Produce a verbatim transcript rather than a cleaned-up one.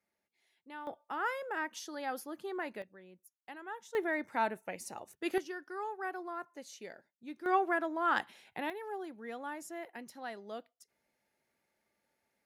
Now, I'm actually, I was looking at my Goodreads, and I'm actually very proud of myself because your girl read a lot this year. Your girl read a lot, and I didn't really realize it until I looked